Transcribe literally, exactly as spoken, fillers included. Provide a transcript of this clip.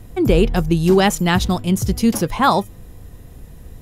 mandate of the U S National Institutes of Health